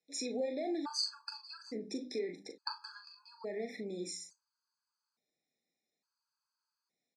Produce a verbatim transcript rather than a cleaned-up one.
Tiwalan n tikkelt warraf-nnes.